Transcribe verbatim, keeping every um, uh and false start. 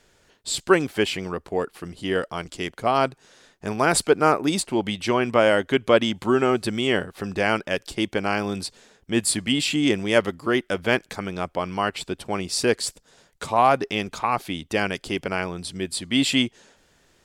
spring fishing report from here on Cape Cod. And last but not least, we'll be joined by our good buddy Bruno Demir from down at Cape and Islands Mitsubishi, and we have a great event coming up on March the twenty-sixth, Cod and Coffee down at Cape and Islands Mitsubishi.